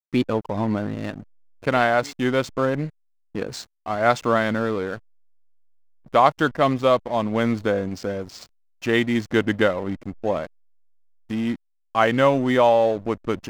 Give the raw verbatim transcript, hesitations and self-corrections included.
beat Oklahoma in the end. Can I ask you this, Braden? Yes. I asked Ryan earlier. Doctor comes up on Wednesday and says, J D's good to go. He can play. The, I know we all would put